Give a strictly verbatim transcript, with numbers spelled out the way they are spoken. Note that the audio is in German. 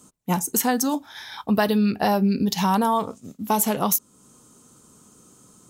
ja, es ist halt so. Und bei dem ähm, mit Hanau war es halt auch